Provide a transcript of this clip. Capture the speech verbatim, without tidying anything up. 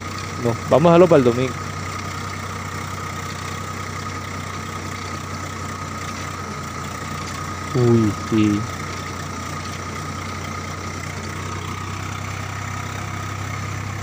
No, vamos a dejarlo para el domingo. Uy, sí.